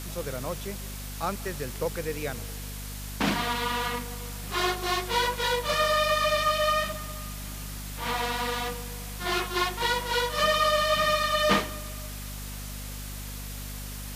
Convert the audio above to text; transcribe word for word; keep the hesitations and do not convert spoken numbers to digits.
de la noche antes del toque de Diana.